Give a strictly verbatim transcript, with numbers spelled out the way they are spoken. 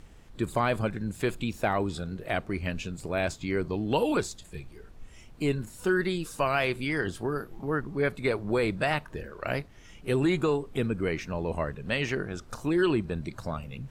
to five hundred fifty thousand apprehensions last year, the lowest figure in thirty-five years. We're, we're, we have to get way back there, right? Illegal immigration, although hard to measure, has clearly been declining.